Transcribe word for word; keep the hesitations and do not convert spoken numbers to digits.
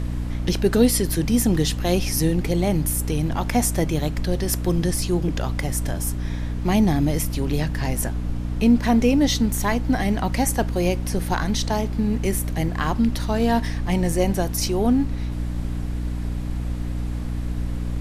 Ich begrüße zu diesem Gespräch Sönke Lenz, den Orchesterdirektor des Bundesjugendorchesters. Mein Name ist Julia Kaiser. In pandemischen Zeiten ein Orchesterprojekt zu veranstalten, ist ein Abenteuer, eine Sensation.